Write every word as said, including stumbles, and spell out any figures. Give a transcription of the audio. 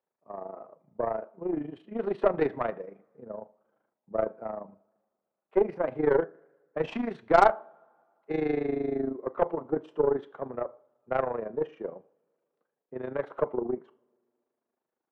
Uh, but usually Sunday's my day, you know. But um, Katie's not here, and she's got a, a couple of good stories coming up, not only on this show, in the next couple of weeks.